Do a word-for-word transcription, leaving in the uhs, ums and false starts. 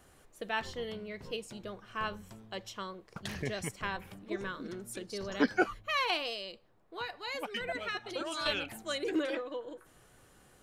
Sebastian, in your case, you don't have a chunk. You just have your mountain, so do whatever. Hey! What, why is murder happening while I'm explaining the rules?